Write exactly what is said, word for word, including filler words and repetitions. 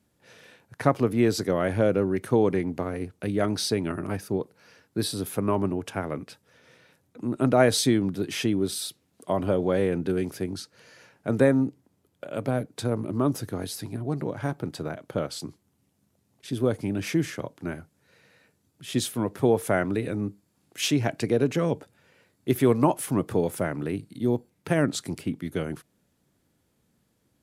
A couple of years ago, I heard a recording by a young singer, and I thought, this is a phenomenal talent. And I assumed that she was on her way and doing things. And then about um, a month ago, I was thinking, I wonder what happened to that person. She's working in a shoe shop now. She's from a poor family, and she had to get a job. If you're not from a poor family, your parents can keep you going.